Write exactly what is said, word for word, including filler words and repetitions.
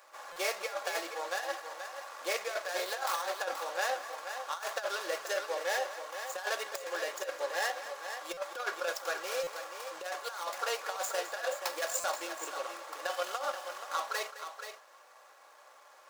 Gateway of tally போங்க. Gateway of டாலில alter போங்க. ஆல்டர்ல ledger போங்க. சேலரி பேயபிள் லெட்ஜர் போங்க. எஃப் டுவெல்வ் பிரஸ் பண்ணி இந்த இடத்துல அப்ளை காஸ்ட் சென்டர் எஸ் அப்படின்னு கொடுக்கணும். என்ன பண்ணணும்? Apply apply